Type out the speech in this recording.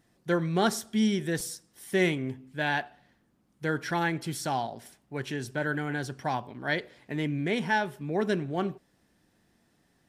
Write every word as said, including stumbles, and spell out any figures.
there must be this thing that they're trying to solve, which is better known as a problem, right? And they may have more than one